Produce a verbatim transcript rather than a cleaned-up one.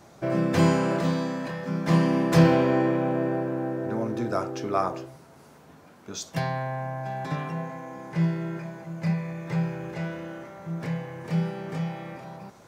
You don't want to do that too loud. Just